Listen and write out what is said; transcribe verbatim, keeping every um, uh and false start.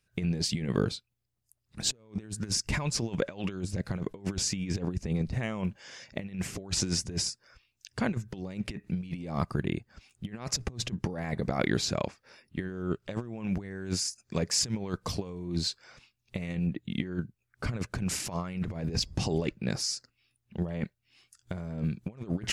in this universe. So there's this council of elders that kind of oversees everything in town and enforces this kind of blanket mediocrity. You're not supposed to brag about yourself. You're everyone wears like similar clothes, and you're kind of confined by this politeness, right? Um, one of the rich